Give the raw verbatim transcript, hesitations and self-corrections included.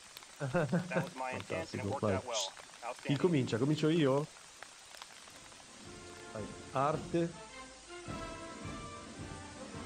That was my intent and it worked out well. Chi comincia? Comincio io? Vai. Arte.